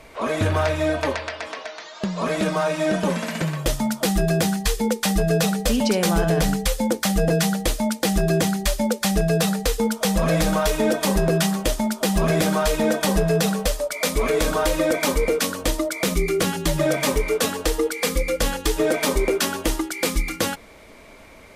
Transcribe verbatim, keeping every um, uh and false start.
Oye Mayipo, Oye Mayipo. D J Lana. Oye Mayipo, Oye Mayipo, Oye Mayipo. Yepo, Yepo.